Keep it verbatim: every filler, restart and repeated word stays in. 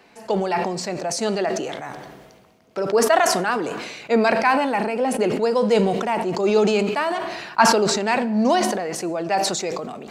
como la concentración de la tierra. Propuesta razonable, enmarcada en las reglas del juego democrático y orientada a solucionar nuestra desigualdad socioeconómica.